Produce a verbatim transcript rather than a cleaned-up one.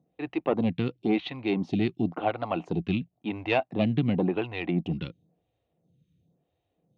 രണ്ടായിരത്തി പതിനെട്ട് ഏഷ്യൻ ഗെയിംസിലെ ഉദ്ഘാടന മത്സരത്തിൽ ഇന്ത്യ രണ്ട് മെഡലുകൾ നേടിയിട്ടുണ്ട്.